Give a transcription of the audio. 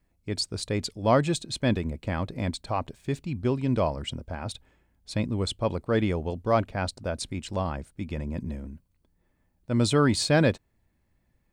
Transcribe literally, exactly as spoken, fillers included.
It's the state's largest spending account and topped fifty billion dollars in the past. Saint Louis Public Radio will broadcast that speech live beginning at noon. The Missouri Senate